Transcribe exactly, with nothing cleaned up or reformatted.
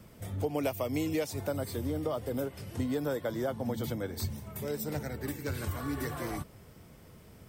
cómo las familias están accediendo a tener viviendas de calidad como ellos se merecen. ¿Cuáles son las características de las familias que